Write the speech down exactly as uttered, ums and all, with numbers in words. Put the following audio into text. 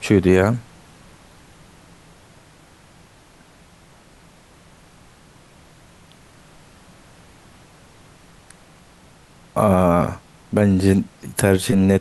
Şuydu ya. Aa, bence tercihin net